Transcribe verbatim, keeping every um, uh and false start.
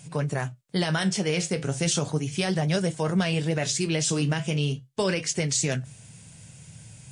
contra, la mancha de este proceso judicial dañó de forma irreversible su imagen y, por extensión,